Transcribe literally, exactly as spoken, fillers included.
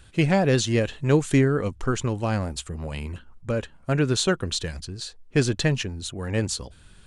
He had as yet no fear of personal violence from Wayne, but under the circumstances, his attentions were an insult.